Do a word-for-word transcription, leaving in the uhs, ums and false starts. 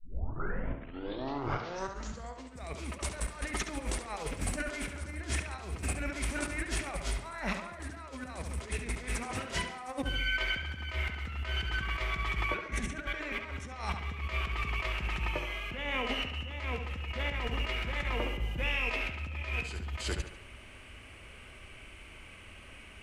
Shake it.